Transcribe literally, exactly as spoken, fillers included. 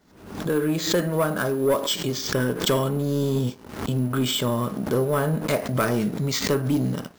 The recent one I watched is uh, Johnny English, or the one act by Mister Bean.